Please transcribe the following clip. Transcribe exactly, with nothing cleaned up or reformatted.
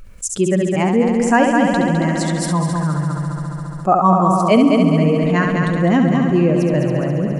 It's given added excitement to the Master's homecoming, for almost anything may have happened to them while he has been away.